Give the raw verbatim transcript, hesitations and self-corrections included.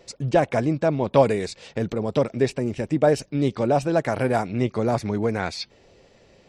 ya calientan motores. El promotor de esta iniciativa es Nicolás de la Carrera. Nicolás, muy buenas.